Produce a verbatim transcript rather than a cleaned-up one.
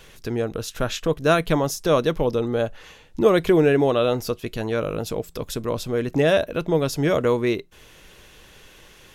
Efter Mjölnbergs Trash Talk. Där kan man stödja podden med några kronor i månaden så att vi kan göra den så ofta och så bra som möjligt. Ni är rätt många som gör det och vi